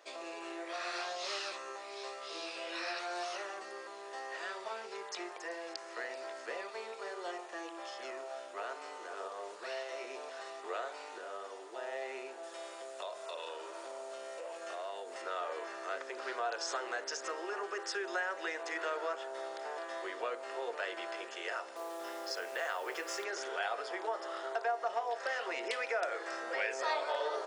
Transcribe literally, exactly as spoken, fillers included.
I think we might have sung that just a little bit too loudly, and do you know what? We woke poor baby Pinky up. So now we can sing as loud as we want about the whole family. Here we go. Where's our whole